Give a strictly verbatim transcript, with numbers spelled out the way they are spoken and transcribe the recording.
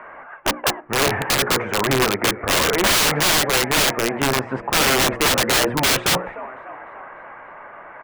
Head coach is a really good pro. Yeah, exactly, exactly. Jesus is quoting next to other guys more so.